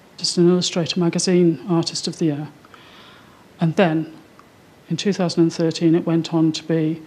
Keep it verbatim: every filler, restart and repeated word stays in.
Just an Illustrator magazine Artist of the Year. And then, in two thousand thirteen, it went on to be